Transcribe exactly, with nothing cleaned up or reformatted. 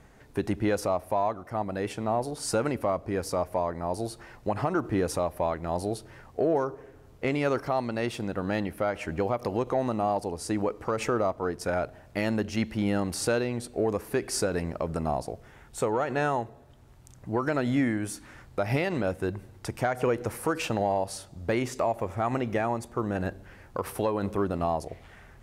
fifty P S I fog or combination nozzles, seventy-five P S I fog nozzles, one hundred P S I fog nozzles, or any other combination that are manufactured. You'll have to look on the nozzle to see what pressure it operates at and the G P M settings or the fixed setting of the nozzle. So right now, we're going to use the hand method to calculate the friction loss based off of how many gallons per minute are flowing through the nozzle.